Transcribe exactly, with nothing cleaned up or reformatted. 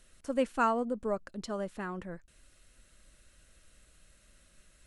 So they followed the brook until they found her.